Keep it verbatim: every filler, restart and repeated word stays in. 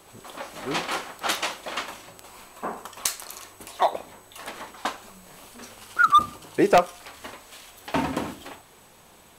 Oh. Rita.